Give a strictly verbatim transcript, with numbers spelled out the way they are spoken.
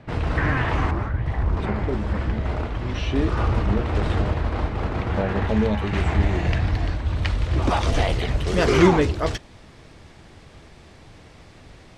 Boucher, de toute façon. Enfin, on va tomber un truc dessus. Merde, nous mec, hop.